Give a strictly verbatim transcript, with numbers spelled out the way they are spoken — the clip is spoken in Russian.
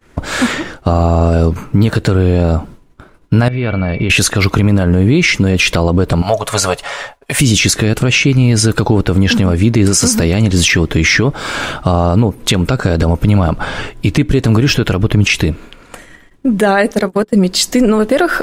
А, некоторые, наверное, я сейчас скажу криминальную вещь, но я читал об этом, могут вызывать физическое отвращение из-за какого-то внешнего вида, из-за состояния, или из-за чего-то еще. А, ну, тема такая, да, мы понимаем. И ты при этом говоришь, что это работа мечты. Да, это работа мечты. Ну, во-первых,